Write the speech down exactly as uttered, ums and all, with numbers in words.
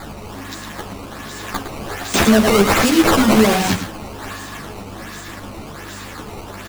Смотреть фильм «Игла».